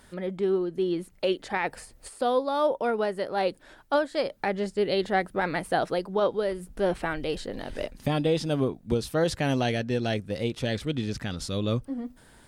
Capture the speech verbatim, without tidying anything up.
I'm going to do these eight tracks solo, or was it like, oh shit, I just did eight tracks by myself? Like, what was the foundation of it? Foundation of it was first kind of like I did like the eight tracks really just kind of solo. Mm-hmm.